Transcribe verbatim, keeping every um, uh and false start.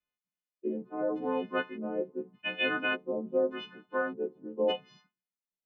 The entire world recognized it, and international observers confirmed its results.